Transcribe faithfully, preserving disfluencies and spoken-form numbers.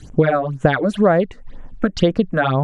Well, that was right, but take it now.